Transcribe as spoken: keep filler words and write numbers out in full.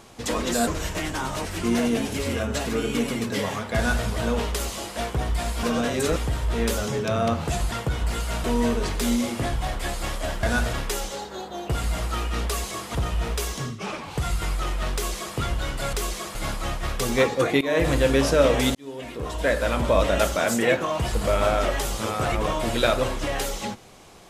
dan okey dalam sepuluh lebih tu kita buat makan lah sama lauk. Dah raya, okay, alhamdulillah syukur rezeki makan lah. Okay, okay guys, macam biasa video untuk strike tak nampak, tak dapat ambil ya sebab uh, waktu gelap tu.